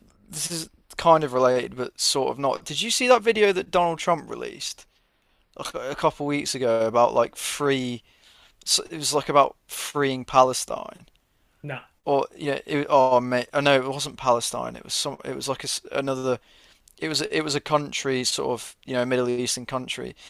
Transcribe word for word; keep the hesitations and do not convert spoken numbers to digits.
this is kind of related, but sort of not. Did you see that video that Donald Trump released a, a couple weeks ago about like free? So it was like about freeing Palestine, No. or yeah. It, oh mate, oh no, it wasn't Palestine. It was some. It was like a s another. It was a- it was a country, sort of, you know, Middle Eastern country,